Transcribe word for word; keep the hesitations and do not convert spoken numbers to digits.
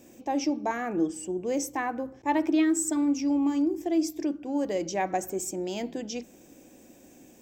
Itajubá, no sul do estado, para a criação de uma infraestrutura de abastecimento de